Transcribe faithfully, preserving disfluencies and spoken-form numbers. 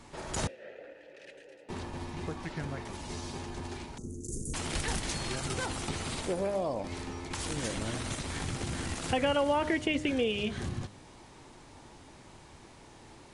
Like we can like. What the hell? Here, man. I got a walker chasing me.